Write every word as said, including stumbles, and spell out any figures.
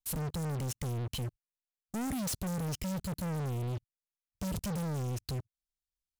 frontone del tempio. Ora esplora il campo con le mani. Parti dall'alto.